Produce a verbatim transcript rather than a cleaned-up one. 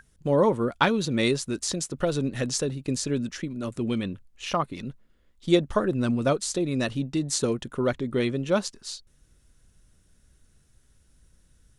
Moreover, I was amazed that since the president had said he considered the treatment of the women shocking, he had pardoned them without stating that he did so to correct a grave injustice.